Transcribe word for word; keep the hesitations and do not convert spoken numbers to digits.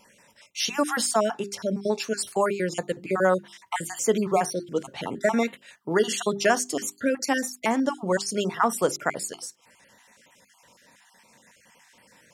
She oversaw a tumultuous four years at the Bureau as the city wrestled with a pandemic, racial justice protests, and the worsening houseless crisis.